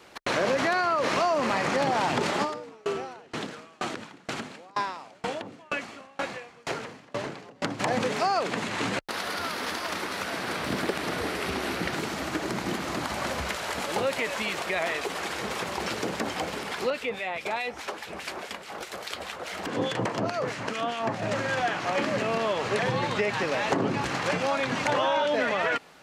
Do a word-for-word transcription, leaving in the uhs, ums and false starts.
There they go! Oh my god! Oh my god! Wow! Oh my god! There we go! Look at these guys! Look at that, guys! Oh god! I know! This is ridiculous! They won't even come out there!